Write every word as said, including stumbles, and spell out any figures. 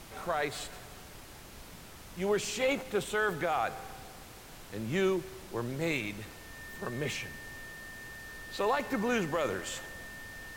Christ. You were shaped to serve God, and you were made for a mission. So like the Blues Brothers,